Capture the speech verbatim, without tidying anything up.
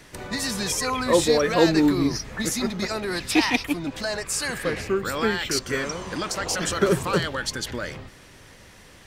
This is the Solar oh Ship boy, Radical. We seem to be under attack from the planet Surfer. Relax, kid. It looks like some sort of fireworks display.